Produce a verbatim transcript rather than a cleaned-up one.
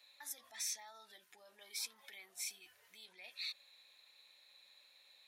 Además del pasado del pueblo es imprescindible